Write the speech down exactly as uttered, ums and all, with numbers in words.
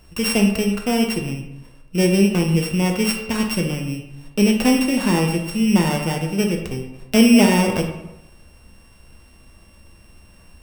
dissenting clergyman, living on his mother's patrimony in a country house a few miles out of Liverpool, and now a